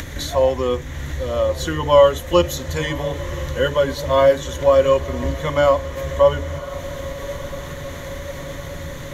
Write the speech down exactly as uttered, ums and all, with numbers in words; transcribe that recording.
all the uh, cereal bars, flips the table, everybody's eyes just wide open. We come out probably